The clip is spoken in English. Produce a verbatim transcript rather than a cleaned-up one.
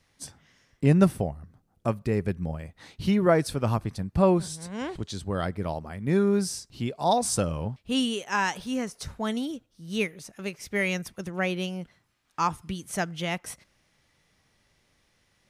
in the form of David Moye. He writes for the Huffington Post, mm-hmm. which is where I get all my news. He also... He uh, he has twenty years of experience with writing offbeat subjects.